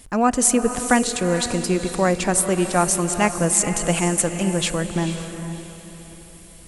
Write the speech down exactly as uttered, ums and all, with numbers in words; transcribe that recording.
I want to see what the French jewelers can do before I trust Lady Jocelyn's necklace into the hands of English workmen.